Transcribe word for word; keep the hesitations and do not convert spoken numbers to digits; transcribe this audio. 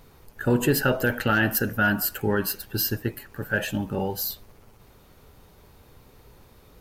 Coaches help their clients advance towards specific professional goals.